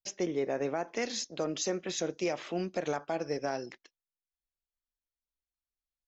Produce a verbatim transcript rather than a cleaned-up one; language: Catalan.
castellera de vàters d'on sempre sortia fum per la part de dalt.